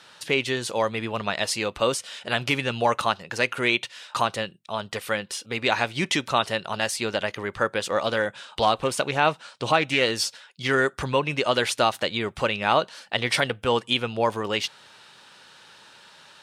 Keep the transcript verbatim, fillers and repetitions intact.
pages or maybe one of my S E O posts, and I'm giving them more content because I create content on different, maybe I have YouTube content on S E O that I can repurpose or other blog posts that we have. The whole idea is you're promoting the other stuff that you're putting out and you're trying to build even more of a relationship